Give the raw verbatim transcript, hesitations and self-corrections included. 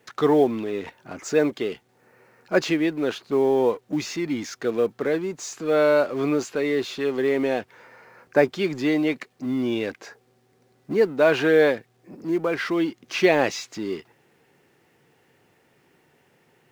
скромные оценки, очевидно, что у сирийского правительства в настоящее время таких денег нет. Нет даже небольшой части